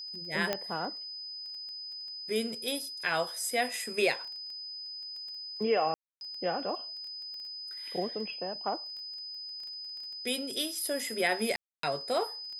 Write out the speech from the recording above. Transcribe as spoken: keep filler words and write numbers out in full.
Ja, in der Tat. Bin ich auch sehr schwer? Ja, ja doch. Groß und schwer passt. Bin ich so schwer wie ein Auto?